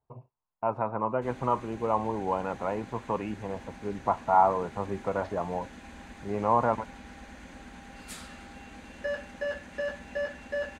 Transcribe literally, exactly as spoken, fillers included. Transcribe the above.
O sea, se nota que es una película muy buena, trae sus orígenes así del pasado, de esas historias de amor. Y no, realmente,